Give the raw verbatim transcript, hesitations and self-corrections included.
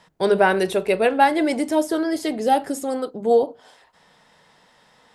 Onu ben de çok yaparım. Bence meditasyonun işte güzel kısmını bu.